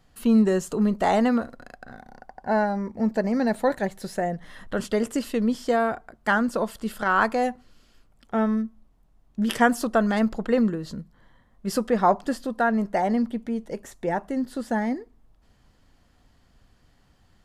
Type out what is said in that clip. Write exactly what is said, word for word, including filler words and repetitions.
findest, um in deinem ähm, Unternehmen erfolgreich zu sein, dann stellt sich für mich ja ganz oft die Frage, ähm, wie kannst du dann mein Problem lösen? Wieso behauptest du dann in deinem Gebiet Expertin zu sein?